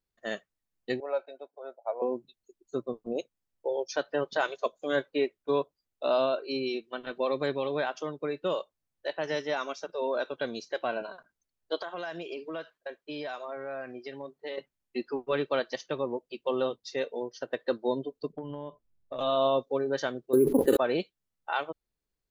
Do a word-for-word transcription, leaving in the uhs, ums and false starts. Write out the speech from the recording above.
হ্যাঁ, এগুলা কিন্তু খুবই ভালো দিক দিচ্ছ তুমি। ওর সাথে হচ্ছে আমি সবসময় আর কি একটু আহ ই মানে বড় ভাই বড় ভাই আচরণ করি, তো দেখা যায় যে আমার সাথে ও এতটা মিশতে পারে না। তো তাহলে আমি এগুলা আর কি আমার আহ, নিজের মধ্যে রিকভারি করার চেষ্টা করব, কি করলে হচ্ছে ওর সাথে একটা বন্ধুত্বপূর্ণ আহ পরিবেশ আমি তৈরি করতে পারি। আর